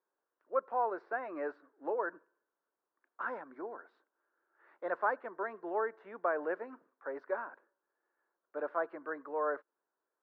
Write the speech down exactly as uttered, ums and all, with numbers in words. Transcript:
What Paul is saying is, Lord, I am yours. And if I can bring glory to you by living, praise God. But if I can bring glory